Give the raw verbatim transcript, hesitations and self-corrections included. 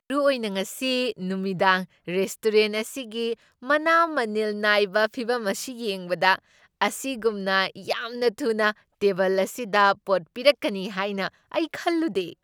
ꯃꯔꯨꯑꯣꯏꯅ ꯉꯁꯤ ꯅꯨꯃꯤꯗꯥꯡ ꯔꯦꯁꯇꯣꯔꯦꯟꯠ ꯑꯁꯤꯒꯤ ꯃꯅꯥ ꯃꯅꯤꯜ ꯅꯥꯏꯕ ꯐꯤꯚꯝ ꯑꯁꯤ ꯌꯦꯡꯕꯗ, ꯑꯁꯤꯒꯨꯝꯅ ꯌꯥꯝꯅ ꯊꯨꯅ ꯇꯦꯕꯜ ꯑꯁꯤꯗ ꯄꯣꯠ ꯄꯤꯔꯛꯀꯅꯤ ꯍꯥꯏꯅ ꯑꯩ ꯈꯜꯂꯨꯗꯦ꯫